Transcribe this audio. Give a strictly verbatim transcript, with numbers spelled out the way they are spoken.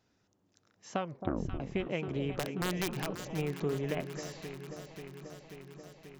Sometimes I feel angry, but music helps me to relax.